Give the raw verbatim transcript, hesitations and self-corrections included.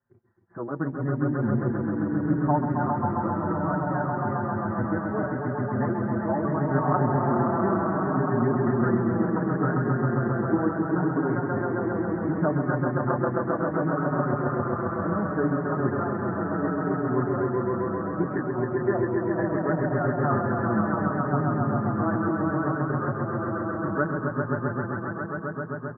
Celebrity interviews called channel. And guess what? Today is all by your audience. You tell them that and they'll show you the other guy. Features with your day and the rest of your time. The rest of the